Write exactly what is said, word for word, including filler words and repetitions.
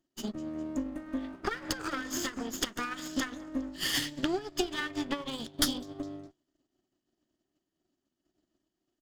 Quanto costa questa pasta? Due tirate d'orecchi.